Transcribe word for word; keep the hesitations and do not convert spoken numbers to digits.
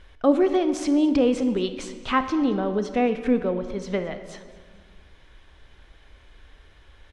Over the ensuing days and weeks, Captain Nemo was very frugal with his visits.